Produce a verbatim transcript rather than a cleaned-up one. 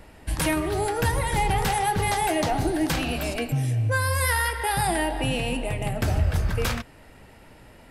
Ganpati